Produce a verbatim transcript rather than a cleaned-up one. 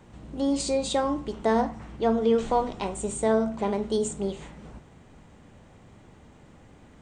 Lee Shih-Shiong Peter, Yong Lew Foong and Cecil Clementi Smith.